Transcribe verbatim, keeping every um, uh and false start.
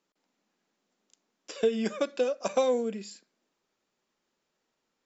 тойота аурис